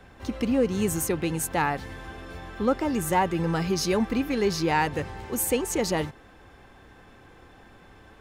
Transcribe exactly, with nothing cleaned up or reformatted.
que prioriza o seu bem-estar. Localizado em uma região privilegiada, o Sensia Jardim